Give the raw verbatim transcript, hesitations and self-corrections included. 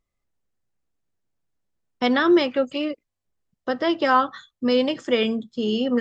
है ना। मैं क्योंकि पता है क्या, मेरी ना एक फ्रेंड थी,